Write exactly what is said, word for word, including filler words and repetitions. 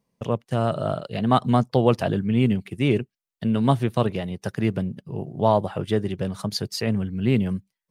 جربتها يعني ما ما طولت على الميلينيوم كثير، انه ما في فرق يعني تقريبا واضح وجذري بين الخمسة وتسعين والميلينيوم،